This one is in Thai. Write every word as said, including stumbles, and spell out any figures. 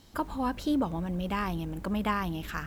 ก็เพราะว่าพี่บอกว่ามันไม่ได้ไงมันก็ไม่ได้ไงคะ